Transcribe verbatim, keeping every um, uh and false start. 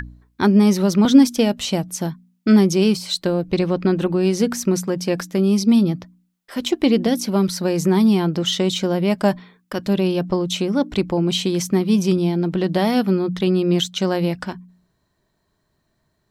Одна из возможностей — общаться. Надеюсь, что перевод на другой язык смысла текста не изменит. Хочу передать вам свои знания о душе человека, которые я получила при помощи ясновидения, наблюдая внутренний мир человека.